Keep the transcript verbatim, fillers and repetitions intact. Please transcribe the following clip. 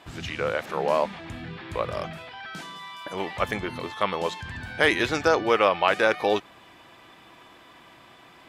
Vegeta after a while. But, uh, I think the comment was, hey, isn't that what uh, my dad calls